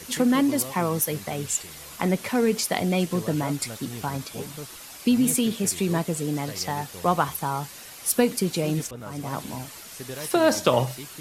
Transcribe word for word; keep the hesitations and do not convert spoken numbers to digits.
the tremendous perils they faced, and the courage that enabled the men to keep fighting. B B C History magazine editor Rob Attar spoke to James to find out more. First off,